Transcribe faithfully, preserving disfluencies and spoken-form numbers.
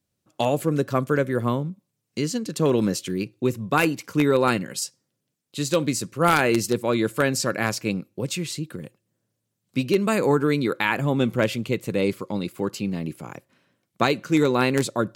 all from the comfort of your home, isn't a total mystery with Byte clear aligners. Just don't be surprised if all your friends start asking, what's your secret? Begin by ordering your at-home impression kit today for only fourteen ninety-five dollars. Byte clear aligners are